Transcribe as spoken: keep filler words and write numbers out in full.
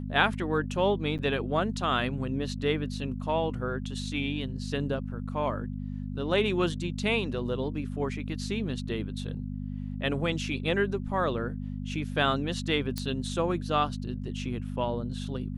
afterward told me that at one time when Miss Davidson called her to see and send up her card, the lady was detained a little before she could see Miss Davidson, and when she entered the parlor, she found Miss Davidson so exhausted that she had fallen asleep.